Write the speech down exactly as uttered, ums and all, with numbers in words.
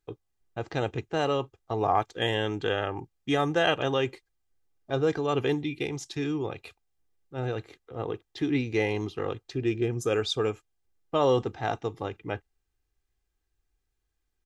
I've kind of picked that up a lot, and um, beyond that, I like I like a lot of indie games too. Like I like uh, like two D games or like two D games that are sort of follow the path of like me-